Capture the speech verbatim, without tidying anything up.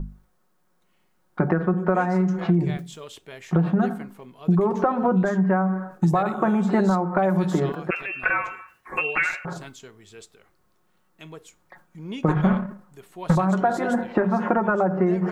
तर त्याचं उत्तर आहे चीन. प्रश्न, गौतम बुद्धांच्या बालपणीचे नाव काय होते? भारतातील सशस्त्र दलाचे